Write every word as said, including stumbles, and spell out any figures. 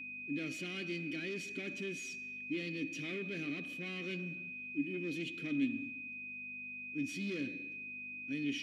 Und er sah den Geist Gottes wie eine Taube herabfahren und über sich kommen. Und siehe, eine